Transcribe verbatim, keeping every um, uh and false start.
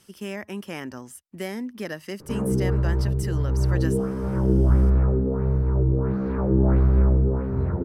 care and candles. Then get a fifteen-stem bunch of tulips for just...